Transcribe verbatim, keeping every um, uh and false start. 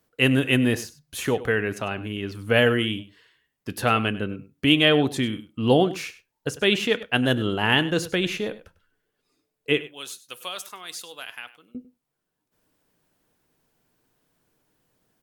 in the, in this short period of time, he is very determined, and being able to launch a spaceship and then land a spaceship. It was the first time I saw that happen.